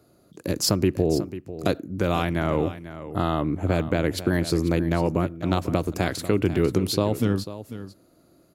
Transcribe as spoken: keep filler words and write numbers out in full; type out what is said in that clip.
Some people, some people uh, that I know, I know um, have had bad experiences, and they know about, enough about the tax code to do it themselves.